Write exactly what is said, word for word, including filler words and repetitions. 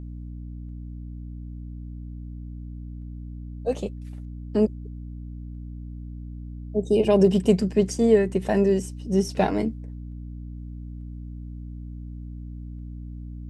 Ok. Donc, ok, genre depuis que t'es tout petit, euh, t'es fan de, de Superman.